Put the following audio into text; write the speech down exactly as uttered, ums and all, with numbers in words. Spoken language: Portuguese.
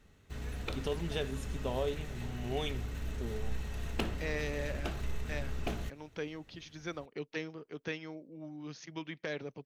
E todo mundo já disse que dói muito. É... É... Eu não tenho o que te dizer, não. Eu tenho, eu tenho o símbolo do Império na,